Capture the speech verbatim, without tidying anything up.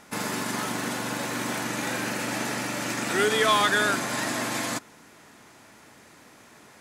Through the auger.